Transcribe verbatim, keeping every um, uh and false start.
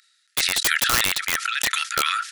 It is too tiny to be a political thought.